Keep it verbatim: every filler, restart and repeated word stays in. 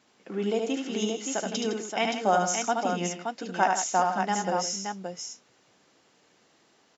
relatively subdued and firms continued to cut staff numbers.